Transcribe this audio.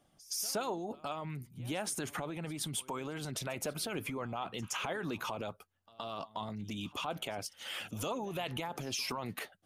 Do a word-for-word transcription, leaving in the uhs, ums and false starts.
So, um, yes, there's probably going to be some spoilers in tonight's episode if you are not entirely caught up uh, on the podcast, though that gap has shrunk